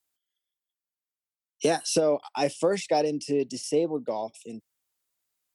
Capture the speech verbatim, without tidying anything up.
Yeah. So I first got into disabled golf in